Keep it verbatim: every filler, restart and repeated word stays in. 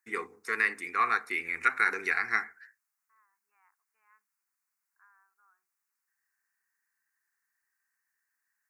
Ví dụ, cho nên chuyện đó là chuyện rất là đơn giản ha.